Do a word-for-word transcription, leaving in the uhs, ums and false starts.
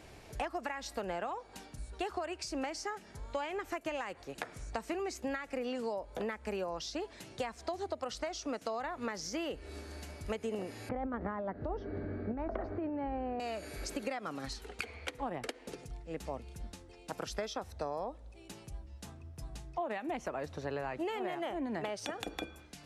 Έχω βράσει το νερό και έχω ρίξει μέσα το ένα φακελάκι. Το αφήνουμε στην άκρη λίγο να κρυώσει και αυτό θα το προσθέσουμε τώρα μαζί με την κρέμα γάλακτος μέσα στην, ε, στην κρέμα μας. Ωραία. Λοιπόν, θα προσθέσω αυτό. Ωραία, μέσα βάζεις το ζελεδάκι. Ναι, ναι, ναι, ναι, ναι, ναι. Μέσα.